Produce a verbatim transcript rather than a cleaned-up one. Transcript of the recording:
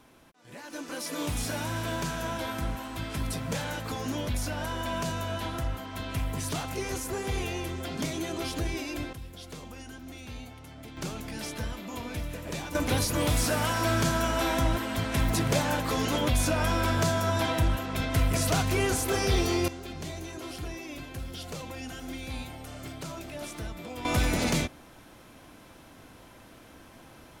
Рядом проснуться, в тебя окунуться, и сладкие сны мне не нужны, чтобы на миг только с тобой. Рядом проснуться, в тебя окунуться, и сладкие сны мне не нужны, чтобы на миг только с тобой.